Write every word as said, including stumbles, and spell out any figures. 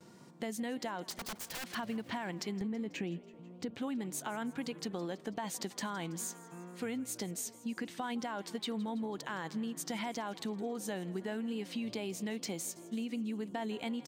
There's no doubt that it's tough having a parent in the military. Deployments are unpredictable at the best of times. For instance, you could find out that your mom or dad needs to head out to a war zone with only a few days' notice, leaving you with barely any